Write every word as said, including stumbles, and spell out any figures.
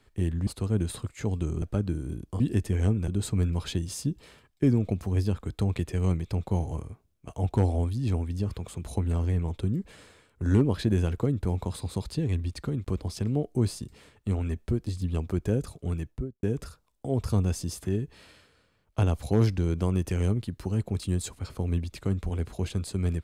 Et l'instaurer de structure de pas de Ethereum n'a de sommet de marché ici. Et donc on pourrait se dire que tant qu'Ethereum est encore, euh, bah, encore en vie, j'ai envie de dire, tant que son premier arrêt est maintenu, le marché des altcoins peut encore s'en sortir et le Bitcoin potentiellement aussi. Et on est peut, je dis bien peut-être, on est peut-être en train d'assister à l'approche d'un Ethereum qui pourrait continuer de surperformer Bitcoin pour les prochaines semaines et